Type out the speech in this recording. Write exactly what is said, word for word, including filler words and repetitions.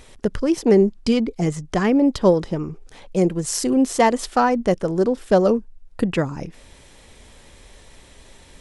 The policeman did as Diamond told him, and was soon satisfied that the little fellow could drive.